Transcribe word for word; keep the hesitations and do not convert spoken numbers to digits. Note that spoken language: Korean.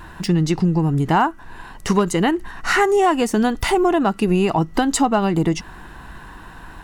주는지 궁금합니다. 두 번째는 한의학에서는 탈모를 막기 위해 어떤 처방을 내려주